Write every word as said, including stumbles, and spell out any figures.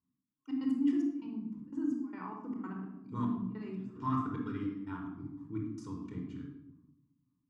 And it's interesting, this is why I also brought up, you Well, know, get a the possibility it happened, we can still change it.